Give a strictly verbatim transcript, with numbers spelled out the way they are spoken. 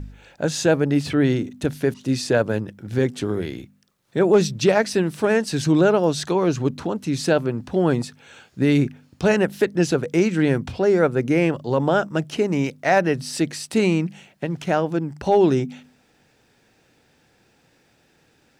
a seventy-three to fifty-seven victory. It was Jackson Francis who led all scorers with twenty-seven points. The Planet Fitness of Adrian player of the game, Lamont McKinney, added sixteen, and Calvin Poley